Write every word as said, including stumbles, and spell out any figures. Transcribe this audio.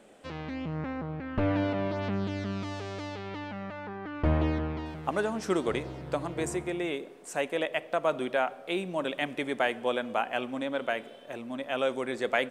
আমরা যখন শুরু করি তখন বেসিক্যালি সাইকেলে একটা বা দুইটা এই মডেল এমটিভি বাইক বলেন বা অ্যালুমিনিয়ামের বাইক অ্যালুমিনিয়াম অ্যালয় বডির যে বাইক